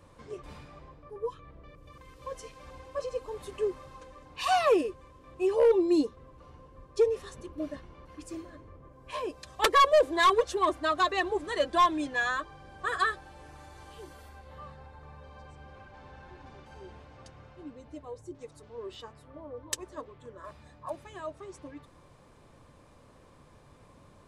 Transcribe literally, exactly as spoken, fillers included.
What? What did, what did he come to do? Hey! He hold me. Jennifer's stepmother with a man. Hey! Oga, move now. Which ones now? Oga, move. Not a dummy now. Uh-uh. Anyway, Dave, I'll see Dave tomorrow, Sha. Tomorrow. No, what I will do now? I'll find I'll find story to